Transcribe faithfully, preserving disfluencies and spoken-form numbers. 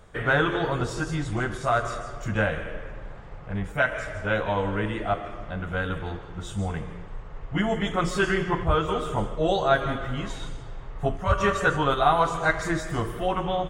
Available on the city's website today, and in fact they are already up and available this morning. We will be considering proposals from all I P Ps for projects that will allow us access to affordable